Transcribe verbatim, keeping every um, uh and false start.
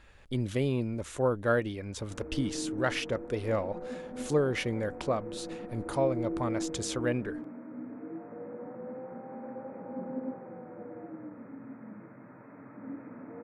In vain the four guardians of the peace rushed up the hill, flourishing their clubs and calling upon us to surrender.